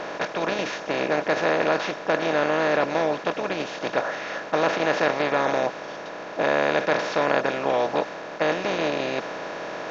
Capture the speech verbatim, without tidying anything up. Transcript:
turisti, anche se la cittadina non era molto turistica, alla fine servivamo eh, le persone del luogo e lì